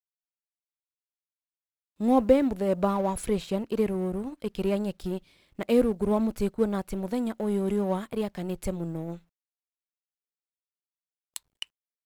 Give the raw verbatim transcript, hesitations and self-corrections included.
Ng'ombe muthemba wa Friesian iri ruru ikiria nyeki na irungu rwa muti kuona ati muthenya uyu riua riakanite muno.